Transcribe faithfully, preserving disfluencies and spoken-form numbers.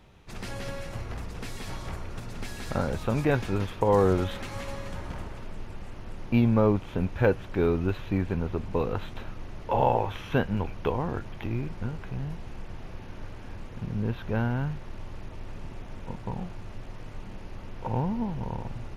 Alright, so I'm guessing as far as emotes and pets go, this season is a bust. Oh, Sentinel Dark, dude. Okay. And this guy. Oh. Oh.